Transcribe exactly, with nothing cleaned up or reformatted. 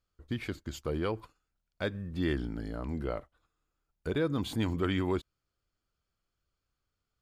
Фактически стоял отдельный ангар. Рядом с ним вдоль его